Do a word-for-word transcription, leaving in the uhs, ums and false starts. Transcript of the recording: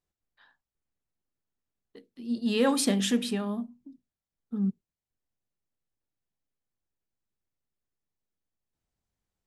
也也有显示屏。嗯